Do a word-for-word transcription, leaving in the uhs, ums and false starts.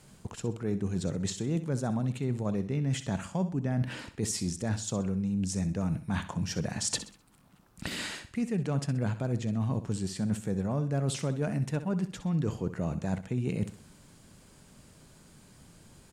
اکتبر دو هزار و بیست و یک و زمانی که والدینش در خواب بودند به سیزده سال و نیم زندان محکوم شده است. پیتر داتن، رهبر جناح اپوزیسیون فدرال در استرالیا، انتقاد تند خود را در پی